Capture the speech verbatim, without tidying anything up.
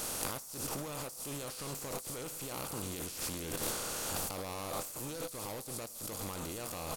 Erste Tour hast du ja schon vor zwölf Jahren hier gespielt. Aber früher zu Hause warst du doch mal Lehrer.